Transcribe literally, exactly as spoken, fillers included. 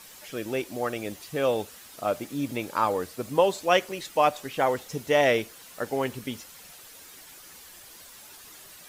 actually late morning until uh, the evening hours. The most likely spots for showers today are going to be